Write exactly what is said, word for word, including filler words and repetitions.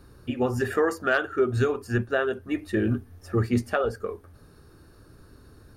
He was the first man who observed the planet Neptune through his telescope.